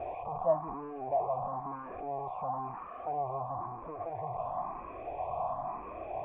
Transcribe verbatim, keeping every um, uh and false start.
It doesn't mean that like there's not any sort of